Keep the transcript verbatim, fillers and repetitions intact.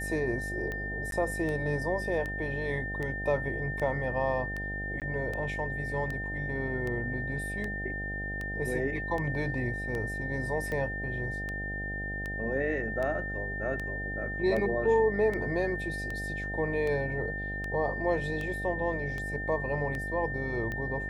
C'est, c'est- ça, c'est les anciens R P G que tu avais une caméra, une, un champ de vision depuis le, le dessus, et c'était Oui, comme deux D. C'est c'est les anciens R P G. oui, d'accord, d'accord, d'accord. Les D'accord. je- nouveaux, même, même tu sais- si tu connais, je- moi, moi j'ai juste entendu, je sais pas vraiment l'histoire de God of